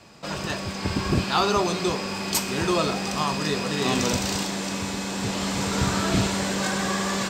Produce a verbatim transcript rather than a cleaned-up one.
ಅಷ್ಟೇ, ಯಾವುದರ ಒಂದು ಎರಡು ಅಲ್ಲ. ಹಾಂ ಬಿಡಿ ಬಿಡಿ.